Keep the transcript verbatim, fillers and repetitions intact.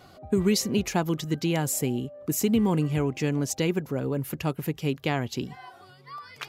who recently travelled to the D R C with Sydney Morning Herald journalist David Rowe and photographer Kate Garrity.